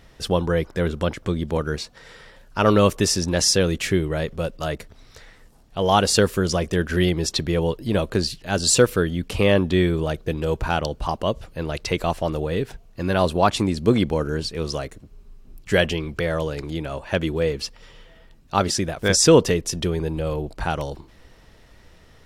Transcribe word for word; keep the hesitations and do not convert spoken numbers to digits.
This one break, there was a bunch of boogie boarders. I don't know if this is necessarily true, right? But like a lot of surfers, like their dream is to be able, you know, because as a surfer, you can do like the no paddle pop up and like take off on the wave. And then I was watching these boogie boarders. It was like dredging, barreling, you know, heavy waves. Obviously that facilitates doing the no paddle.